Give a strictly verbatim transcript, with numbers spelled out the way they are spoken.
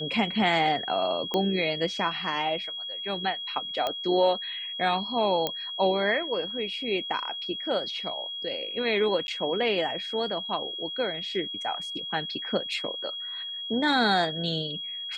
看看呃公园的小孩什么的，就慢跑比较多。然后偶尔我也会去打匹克球，对，因为如果球类来说的话，我个人是比较喜欢匹克球的。那你